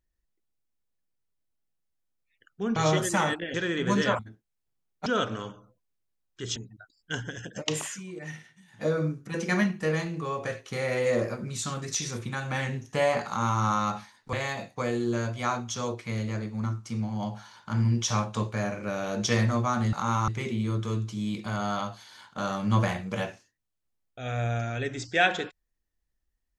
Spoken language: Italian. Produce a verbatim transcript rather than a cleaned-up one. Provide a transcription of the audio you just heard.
Buon Ciao, piacere di, Sara, piacere di buongiorno. rivedermi. Buongiorno, piacere. Eh, sì, eh, ehm, praticamente vengo perché mi sono deciso finalmente a fare quel viaggio che le avevo un attimo annunciato per eh, Genova nel a periodo di eh, eh, novembre. Eh, le dispiace?